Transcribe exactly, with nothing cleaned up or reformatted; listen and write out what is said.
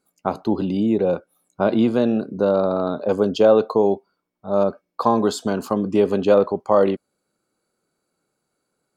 Arthur Lira, uh, even the evangelical uh, congressman from the evangelical party.